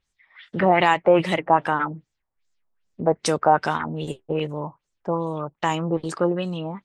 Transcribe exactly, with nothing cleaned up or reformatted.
घर आते ही घर का काम, बच्चों का काम, ये वो, तो टाइम बिल्कुल भी नहीं है।